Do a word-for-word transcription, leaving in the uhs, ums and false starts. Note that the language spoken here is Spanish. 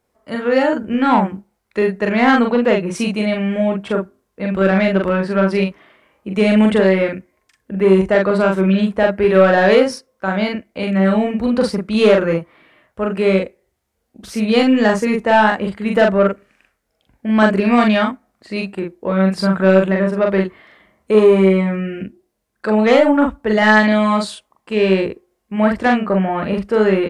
En realidad, no. Te terminás dando cuenta de que sí tiene mucho empoderamiento, por decirlo así. Y tiene mucho de, de esta cosa feminista, pero a la vez también en algún punto se pierde. Porque si bien la serie está escrita por un matrimonio, sí, que obviamente son los creadores de La Casa de Papel, eh, como que hay algunos planos que muestran como esto de